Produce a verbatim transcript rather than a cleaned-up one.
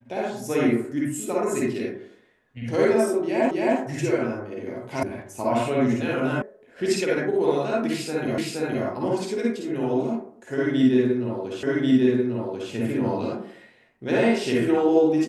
Zayıf, güçsüz ama zeki. Köy nasıl bir yer? Yer güce önem veriyor. Savaşma gücüne önem. Hıçkırık bu konuda dışlanıyor. dışlanıyor. Ama Hıçkırık kimin oğlu? Köy liderinin oğlu. Köy liderinin oğlu. Şefin oğlu. Ve şefin oğlu olduğu için